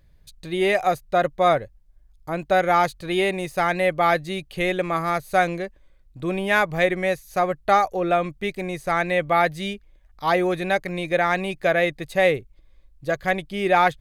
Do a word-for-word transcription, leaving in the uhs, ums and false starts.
राष्ट्रीय स्तर पर, अन्तर्राष्ट्रीय निशानेबाजी खेल महासङ्घ दुनिया भरिमे सभटा ओलम्पिक निशानेबाजी आयोजनक निगरानी करैत छै, जखन कि राष्ट्रीय